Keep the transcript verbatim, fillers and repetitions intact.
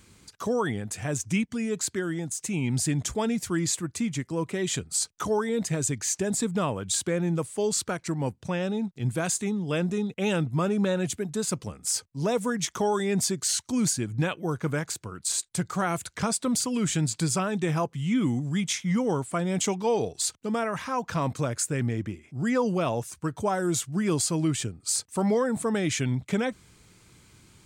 Corient has deeply experienced teams in twenty-three strategic locations. Corient has extensive knowledge spanning the full spectrum of planning, investing, lending, and money management disciplines. Leverage Corient's exclusive network of experts to craft custom solutions designed to help you reach your financial goals, no matter how complex they may be. Real wealth requires real solutions. For more information, connect